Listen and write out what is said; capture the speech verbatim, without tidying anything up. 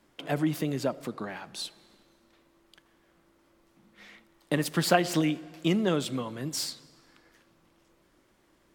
Everything is up for grabs. And it's precisely in those moments